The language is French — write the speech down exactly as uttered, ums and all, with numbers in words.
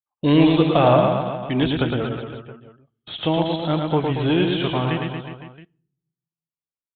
onze A, une espagnole. Stances improvisées sur un rythme.